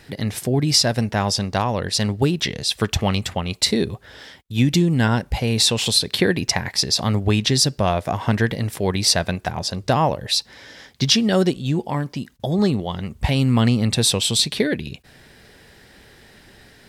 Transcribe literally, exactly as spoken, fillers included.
forty-seven thousand dollars in wages for twenty twenty-two. You do not pay Social Security taxes on wages above one hundred forty-seven thousand dollars. Did you know that you aren't the only one paying money into Social Security?